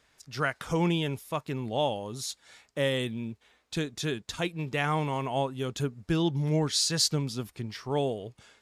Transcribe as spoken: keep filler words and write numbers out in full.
draconian fucking laws and to to tighten down on all, you know, to build more systems of control